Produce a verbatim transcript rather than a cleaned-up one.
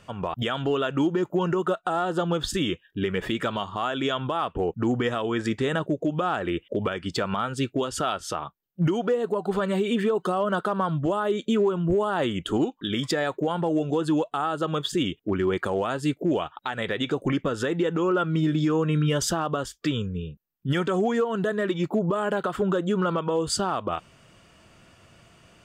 amba jambo la Dube kuondoka Azam F C limefika mahali ambapo Dube hawezi tena kukubali kubaki Chamazi kwa sasa. Dube kwa kufanya hivyo kaona kama mbwai iwe mbwai tu, licha ya kwamba uongozi wa Azam F C uliweka wazi kuwa anahitajika kulipa zaidi ya dola milioni mia saba sitini. Nyota huyo ndani ya ligi kuu bara kafunga jumla mabao saba.